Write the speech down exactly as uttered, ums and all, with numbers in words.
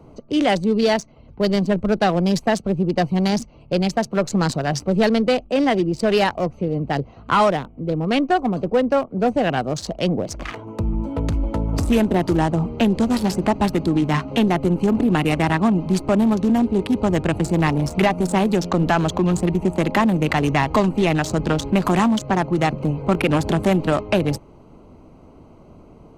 y las lluvias pueden ser protagonistas, precipitaciones en estas próximas horas, especialmente en la divisoria occidental. Ahora, de momento, como te cuento, doce grados en Huesca. Siempre a tu lado, en todas las etapas de tu vida. En la atención primaria de Aragón disponemos de un amplio equipo de profesionales. Gracias a ellos contamos con un servicio cercano y de calidad. Confía en nosotros, mejoramos para cuidarte, porque nuestro centro eres tú.